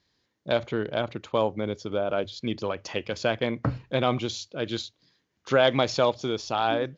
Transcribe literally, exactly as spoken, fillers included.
After after twelve minutes of that, I just need to like take a second, and I'm just I just drag myself to the side